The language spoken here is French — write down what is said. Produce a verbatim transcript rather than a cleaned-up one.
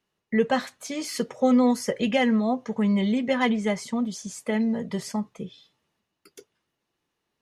Le parti se prononce également pour une libéralisation du système de santé.